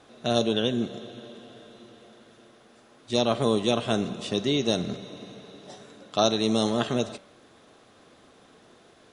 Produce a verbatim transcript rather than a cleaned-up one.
أهل العلم جرحوا جرحا شديدا. قال الإمام أحمد